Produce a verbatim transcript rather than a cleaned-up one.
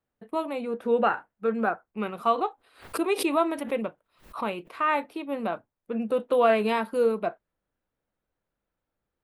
พวกในยูทูบอะเป็นแบบเหมือนเขาก็คือไม่คิดว่ามันจะเป็นแบบหอยทากที่เป็นแบบเป็นตัวๆอะไรเงี้ยคือแบบ